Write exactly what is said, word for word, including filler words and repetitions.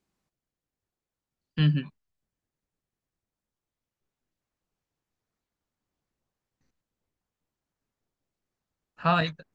हम्म हम्म। हाँ एक